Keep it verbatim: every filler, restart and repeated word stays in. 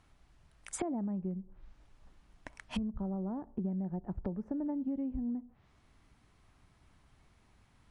Сәлам, Айгөл. Һин ҡалала йәмәғәт автобусы менән йөрөйһеңме?